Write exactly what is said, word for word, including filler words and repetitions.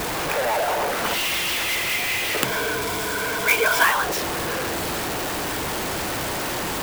Radio silence.